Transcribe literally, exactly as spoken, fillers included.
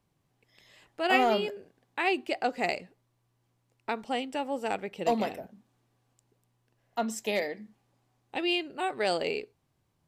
But I um, mean, I get, okay. I'm playing devil's advocate again. Oh my god. I'm scared. I mean, not really.